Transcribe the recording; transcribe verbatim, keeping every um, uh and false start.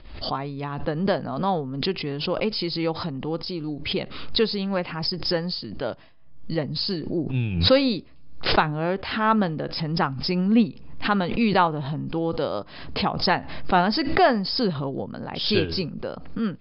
怀疑啊等等哦，那我们就觉得说，哎，其实有很多纪录片就是因为它是真实的人事物，嗯，所以反而他们的成长经历，他们遇到的很多的挑战，反而是更适合我们来借鉴的，嗯。